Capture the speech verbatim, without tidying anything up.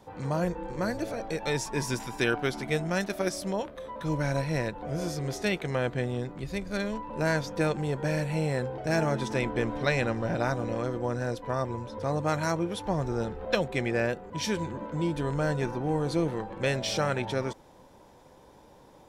Mind, mind if I, is, is this the therapist again? Mind if I smoke? Go right ahead. This is a mistake in my opinion. You think so? Life's dealt me a bad hand. That or I just ain't been playing them right. I don't know. Everyone has problems. It's all about how we respond to them. Don't give me that. You shouldn't need to remind you that the war is over. Men shot each other.